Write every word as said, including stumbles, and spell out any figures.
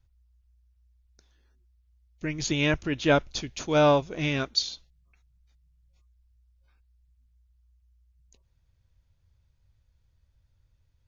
Brings the amperage up to twelve amps.